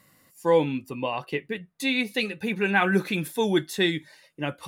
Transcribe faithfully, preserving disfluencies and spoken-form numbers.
from the market. But do you think that people are now looking forward to, you know,